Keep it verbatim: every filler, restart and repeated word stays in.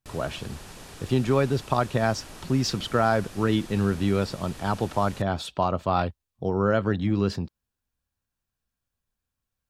question. If you enjoyed this podcast, please subscribe, rate, and review us on Apple Podcasts, Spotify, or wherever you listen to